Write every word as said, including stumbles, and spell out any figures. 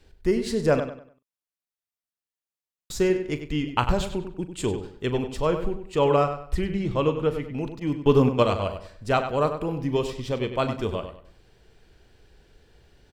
তেইশে জানুয়ারি একটি আঠাশ ফুট উচ্চ এবং ছয় ফুট চওড়া থ্রি ডি হলোগ্রাফিক মূর্তি উদ্বোধন করা হয়, যা পরাক্রম দিবস হিসাবে পালিত হয়।